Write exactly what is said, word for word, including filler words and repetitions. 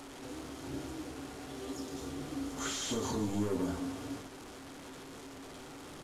Все хуево.